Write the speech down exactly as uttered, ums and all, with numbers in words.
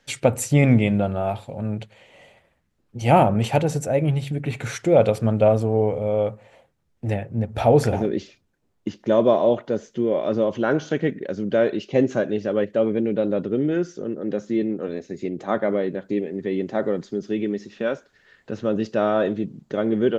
spazieren gehen danach. Und ja, mich hat das jetzt eigentlich nicht wirklich gestört, dass man da so äh, eine, eine Pause Also hat. ich, ich glaube auch, dass du, also auf Langstrecke, also da, ich kenne es halt nicht, aber ich glaube, wenn du dann da drin bist und, und das jeden, oder jetzt nicht jeden Tag, aber je nachdem, entweder jeden Tag oder zumindest regelmäßig fährst, dass man sich da irgendwie dran gewöhnt